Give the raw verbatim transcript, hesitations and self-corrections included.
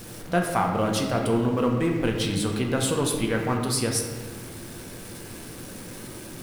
Dal fabbro ha citato un numero ben preciso che da solo spiega quanto sia